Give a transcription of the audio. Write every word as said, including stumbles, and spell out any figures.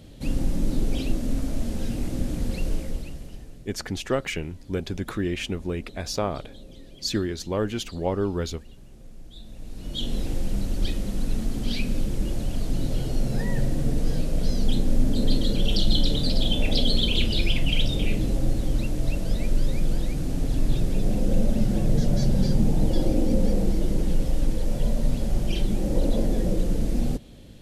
Its construction led to the creation of Lake Assad, Syria's largest water reservoir.